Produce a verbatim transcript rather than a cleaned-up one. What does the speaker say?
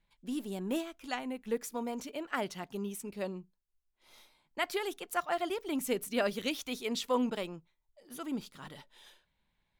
wie wir mehr kleine Glücksmomente im Alltag genießen können. Natürlich gibt's auch eure Lieblingshits, die euch richtig in Schwung bringen. So wie mich gerade.